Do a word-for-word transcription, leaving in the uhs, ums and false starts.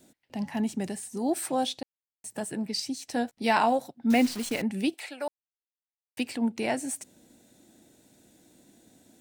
dann kann ich mir das so vorstellen, dass in Geschichte ja auch menschliche Entwicklung, Entwicklung der Systeme